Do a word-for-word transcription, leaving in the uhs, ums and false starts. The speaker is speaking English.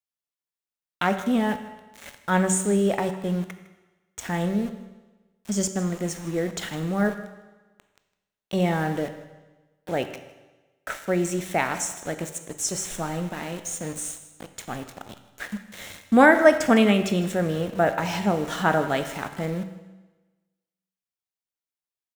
I can't, honestly, I think time has just been like this weird time warp and like crazy fast. Like it's it's just flying by since like twenty twenty. More of like twenty nineteen for me, but I had a lot of life happen